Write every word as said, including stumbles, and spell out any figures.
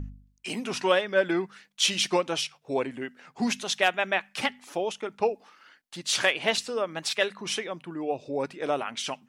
Inden du slår af med at løbe ti sekunders hurtigt løb. Husk, der skal være markant forskel på de tre hastigheder. Man skal kunne se, om du løber hurtigt eller langsomt.